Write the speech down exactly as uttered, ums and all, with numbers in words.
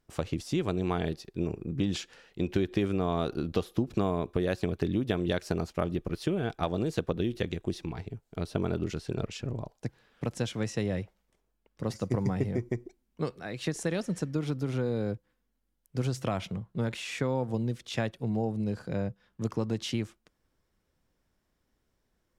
фахівці, вони мають ну, більш інтуїтивно, доступно пояснювати людям, як це насправді працює, а вони це подають як якусь магію. Оце мене дуже сильно розчарувало. Так про це ж весь ей ай. Просто про магію. Ну, а якщо серйозно, це дуже-дуже дуже страшно. Ну, якщо вони вчать умовних викладачів